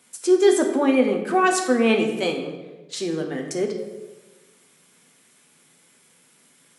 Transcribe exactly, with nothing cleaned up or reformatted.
"Too disappointed and cross for anything," she lamented.